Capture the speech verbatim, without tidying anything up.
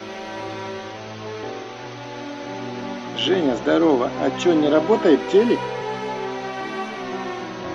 Женя, здорово, а чё, не работает телек?